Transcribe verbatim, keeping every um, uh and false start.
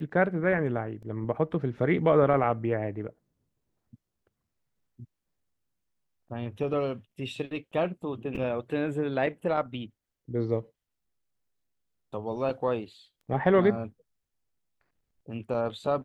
الكارت ده يعني لعيب، لما بحطه في الفريق بقدر العب بيه عادي بقى. يعني بتقدر تشتري الكارت وتن- وتنزل اللعيب تلعب بيه. بالظبط. طب والله كويس. ما حلوه جدا. آه، انت بسبب